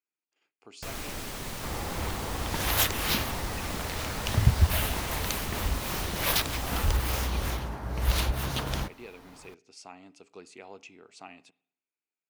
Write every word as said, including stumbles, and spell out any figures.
Perception. Idea, they're going to say that the science of glaciology or science